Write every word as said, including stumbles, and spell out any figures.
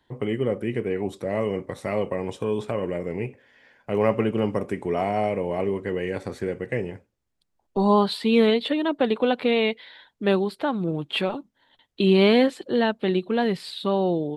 Una película a ti que te haya gustado en el pasado para no solo, tú sabes, hablar de mí. ¿Alguna película en particular o algo que veías así de pequeña? Oh, sí, de hecho hay una película que me gusta mucho y es la película de Soul.